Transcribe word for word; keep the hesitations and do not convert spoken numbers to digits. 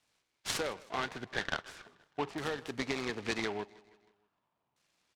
So, on to the pickups. What you heard at the beginning of the video were